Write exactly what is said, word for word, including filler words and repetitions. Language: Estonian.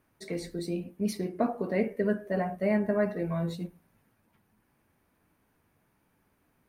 keskusi, mis võib pakkuda ettevõttele täiendavaid võimalusi.